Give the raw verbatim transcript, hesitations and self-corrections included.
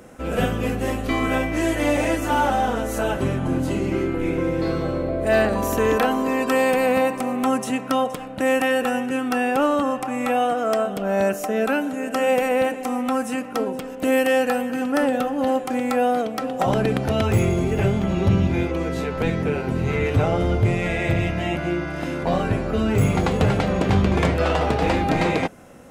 रंग दे तू रंग रेज़ा साहिब जी पिया, ऐसे रंग दे तू मुझको तेरे रंग में ओ पिया, ऐसे रंग दे तू मुझको तेरे रंग में ओ पिया। और कोई रंग मुझ पे कभी लागे नहीं, और कोई